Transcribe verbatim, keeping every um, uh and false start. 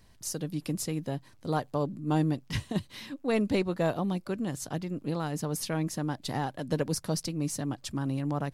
sort of you can see the, the light bulb moment when people go, oh my goodness, I didn't realise I was throwing so much out, that it was costing me so much money and what I